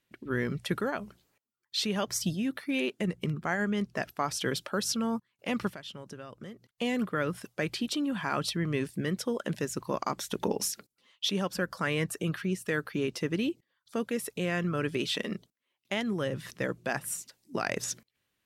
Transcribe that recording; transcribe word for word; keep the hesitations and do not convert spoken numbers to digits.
room to grow. She helps you create an environment that fosters personal and professional development and growth by teaching you how to remove mental and physical obstacles. She helps her clients increase their creativity, focus, and motivation, and live their best lives.